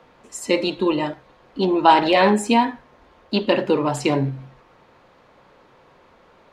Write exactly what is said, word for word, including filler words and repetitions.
Se titula "Invariancia y perturbación".